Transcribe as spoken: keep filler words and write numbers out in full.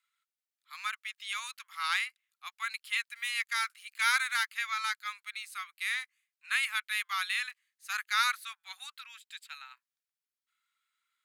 हमर पितियौत भाई अपन खेत में एकाधिकार राखे वाला कंपनी सब के नहीं हटेबा लेल सरकार से बहुत रुष्ट छला।